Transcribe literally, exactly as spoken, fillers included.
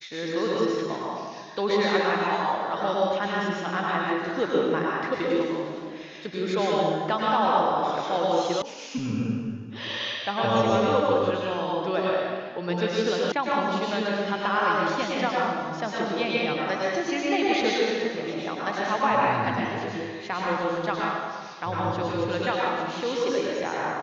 是所有的行程都是安排好，然后他那个行程安排的特别满，特别丰富。就比如说我们刚到的时候骑了，然后骑了骆驼之后，对，我们就去了帐篷区呢，就是他搭了一片帐篷，像酒店一样的。它其实内部设施也是一样，但是它外面看起来就是沙漠中的帐篷。然后我们就去了帐篷去休息了一下。